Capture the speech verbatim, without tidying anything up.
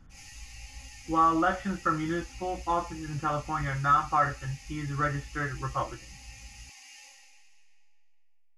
While elections for municipal offices in California are nonpartisan, he is a registered Republican.